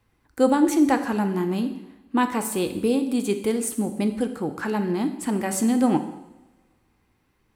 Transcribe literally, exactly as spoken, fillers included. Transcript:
गोबां सिन्था खालामनानै माखासे बे डिजिटेल मुभमेन्टफोरखौ खालामनो सानगासिनो दङ।